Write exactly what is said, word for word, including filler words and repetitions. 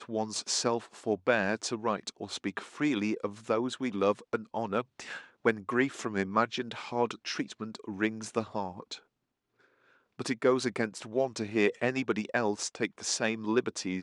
one's self forbear to write or speak freely of those we love and honour, when grief from imagined hard treatment wrings the heart. But it goes against one to hear anybody else take the same liberty